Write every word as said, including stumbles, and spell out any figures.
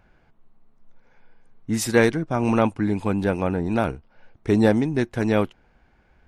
이스라엘을 방문한 블링컨 장관은 이날 베냐민 네타냐후